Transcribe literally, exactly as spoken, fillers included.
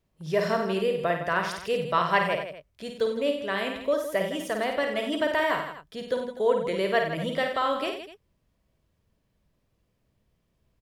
यह मेरे बर्दाश्त के बाहर है कि तुमने क्लाइंट को सही समय पर नहीं बताया कि तुम कोड डिलीवर नहीं कर पाओगे।